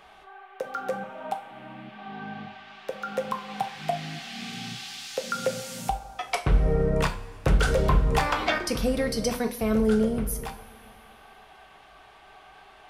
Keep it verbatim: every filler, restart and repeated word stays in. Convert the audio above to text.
To cater to different family needs,